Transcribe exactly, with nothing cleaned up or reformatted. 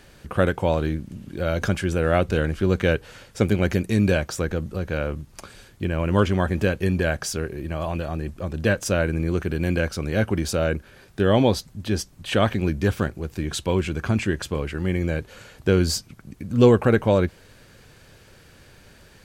credit quality uh, countries that are out there. And if you look at something like an index, like a like a you know an emerging market debt index, or you know on the on the on the debt side, and then you look at an index on the equity side, they're almost just shockingly different with the exposure, the country exposure, meaning that those lower credit quality